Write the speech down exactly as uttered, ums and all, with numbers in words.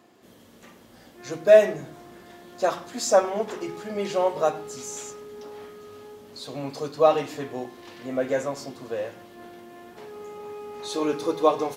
Je peine, car plus ça monte et plus mes jambes rapetissent. Sur mon trottoir il fait beau, les magasins sont ouverts. Sur le trottoir d'en